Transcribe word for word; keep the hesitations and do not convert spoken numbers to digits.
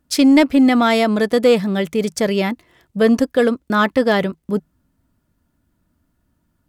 ഛിന്നഭിന്നമായ മൃതദേഹങ്ങൾ തിരിച്ചറിയാൻ ബന്ധുക്കളും നാട്ടുകാരും ബുദ്ധിമുട്ടുകയാണ്